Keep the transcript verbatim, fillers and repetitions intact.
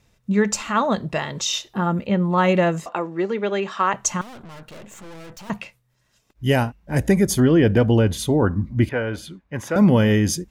your talent bench um, in light of a really, really hot talent market for tech? Yeah, I think it's really a double-edged sword because in some ways